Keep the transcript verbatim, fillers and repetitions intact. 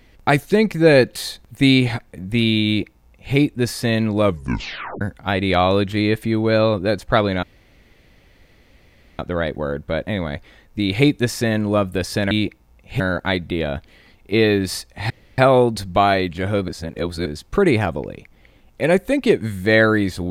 I think that the the hate the sin, love the ideology, if you will, that's probably not, not the right word, but anyway, the hate the sin, love the sinner idea is held by Jehovah's Witnesses pretty heavily. And I think it varies